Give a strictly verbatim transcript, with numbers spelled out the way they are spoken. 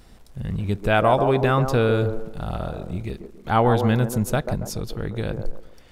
And you get that all the way down to, uh, you get hours, minutes, and seconds, so it's very good.